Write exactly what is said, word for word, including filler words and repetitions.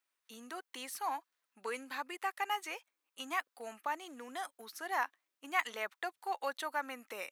ᱤᱧ ᱫᱚ ᱛᱤᱥᱦᱚᱸ ᱵᱟᱹᱧ ᱵᱷᱟᱹᱵᱤᱛ ᱟᱠᱟᱱᱟ ᱡᱮ ᱤᱧᱟᱹᱜ ᱠᱳᱢᱯᱟᱱᱤ ᱱᱩᱱᱟᱹᱜ ᱩᱥᱟᱹᱨᱟ ᱤᱧᱟᱹᱜ ᱞᱮᱯᱴᱚᱯ ᱠᱚ ᱚᱪᱚᱜᱟ ᱢᱮᱱᱛᱮ !